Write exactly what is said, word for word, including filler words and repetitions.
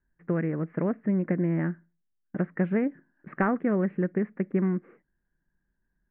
истории вот с родственниками. Расскажи, сталкивалась ли ты с таким